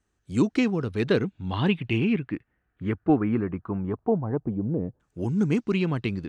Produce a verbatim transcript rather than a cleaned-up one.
யுகேவோட weather மாறிக்கிட்டே இருக்கு. எப்போ வெயில் அடிக்கும் எப்போ மழை பெய்யும்னு ஒண்ணுமே புரிய மாட்டேங்குது.